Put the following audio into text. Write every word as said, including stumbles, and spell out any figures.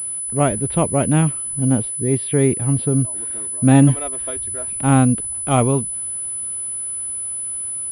right at the top right now, and that's these three handsome men. Come and have a photograph. And I will